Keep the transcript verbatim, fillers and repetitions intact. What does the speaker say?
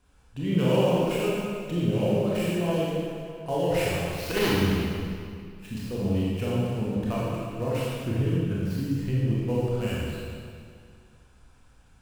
Do you know, Alicia? Do you know? I should like... Alicia, save! She suddenly jumped from the couch, rushed to him, and seized him with both hands.